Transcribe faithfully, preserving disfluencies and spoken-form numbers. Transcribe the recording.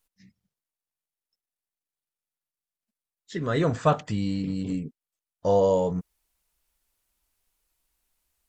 Sì, ma io infatti ho